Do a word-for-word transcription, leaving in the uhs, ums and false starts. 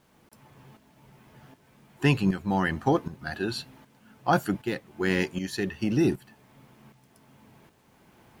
Thinking of more important matters, I forget where you said he lived.